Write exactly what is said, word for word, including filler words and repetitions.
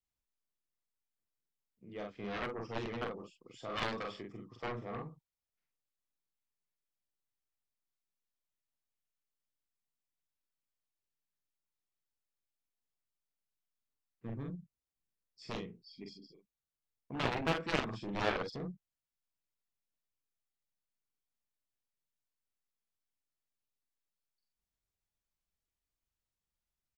Y al final, pues oye, mira, pues se ha dado otra circunstancia, ¿no? Ujú. Sí, sí, sí, sí. Hombre, nunca tiene posibilidades, ¿eh?